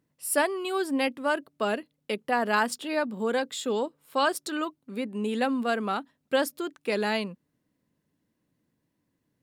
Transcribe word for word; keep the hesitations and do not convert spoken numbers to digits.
सन news network पर एकटा राष्ट्रीय भोरक show first look with Neelam Verma प्रस्तुत कयलनि।